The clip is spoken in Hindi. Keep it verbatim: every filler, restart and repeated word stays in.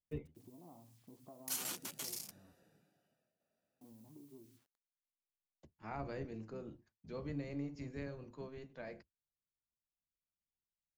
देखिए ना इंस्टाग्राम ना बिल्कुल। हाँ भाई बिल्कुल, जो भी नई नई चीजें हैं उनको भी ट्राई